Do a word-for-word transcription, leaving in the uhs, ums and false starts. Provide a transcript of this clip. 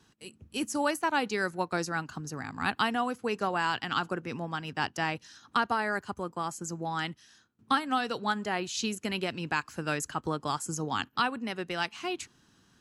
it's always that idea of what goes around comes around, right? I know if we go out and I've got a bit more money that day, I buy her a couple of glasses of wine. I know that one day she's going to get me back for those couple of glasses of wine. I would never be like, hey,